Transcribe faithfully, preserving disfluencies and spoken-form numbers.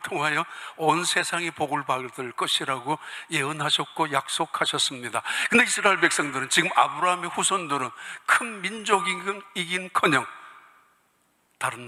통하여 온 세상이 복을 받을 것이라고 예언하셨고 약속하셨습니다. 근데 이스라엘 백성들은, 지금 아브라함의 후손들은 큰 민족이긴커녕 다른